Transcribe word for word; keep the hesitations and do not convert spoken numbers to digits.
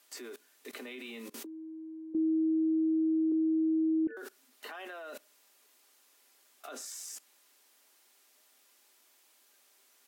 to the Canadian. Kind of a